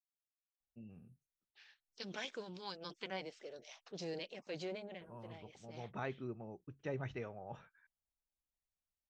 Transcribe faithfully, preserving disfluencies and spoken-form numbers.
うん。でもバイクももう乗ってないですけどね。じゅうねん、やっぱりじゅうねんぐらい乗ってうん、ないで僕ももうすね。バイクもう売っちゃいましたよ、もう。